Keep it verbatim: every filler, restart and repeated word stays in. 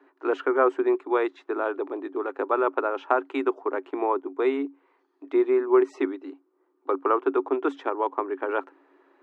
د لښکرګاه اوسېدونکي وایي چې د لارې د بندېدو له کبله په دغه ښار کې د خوراکي موادو بیې ډېرې لوړې شوي دي. بل پلو ته د کندوز چارواکو امریکا غږ